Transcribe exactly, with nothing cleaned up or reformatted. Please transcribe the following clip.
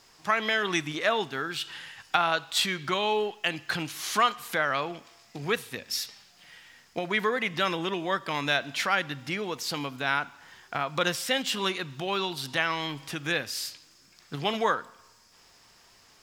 primarily the elders, uh, to go and confront Pharaoh with this. Well, we've already done a little work on that and tried to deal with some of that, uh, but essentially it boils down to this. There's one word.